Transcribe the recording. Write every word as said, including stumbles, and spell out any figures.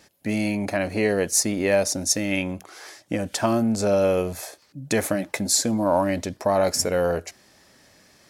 being kind of here at C E S and seeing, you know, tons of different consumer-oriented products that are